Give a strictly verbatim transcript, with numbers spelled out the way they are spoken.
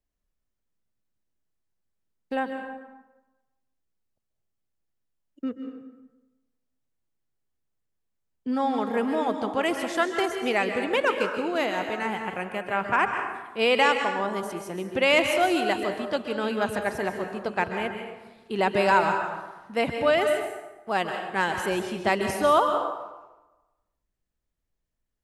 Claro. Mm, No, remoto. Por eso yo antes, mira, el primero que tuve apenas arranqué a trabajar era, como vos decís, el impreso y la fotito que uno iba a sacarse la fotito carnet y la pegaba. Después, bueno, nada, se digitalizó.